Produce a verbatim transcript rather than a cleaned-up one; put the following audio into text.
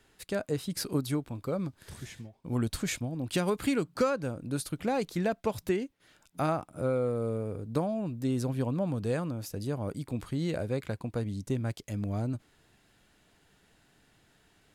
f x audio point com. Truchement. Ou le truchement. Donc, qui a repris le code de ce truc-là et qui l'a porté à, euh, dans des environnements modernes, c'est-à-dire euh, y compris avec la compatibilité Mac M un.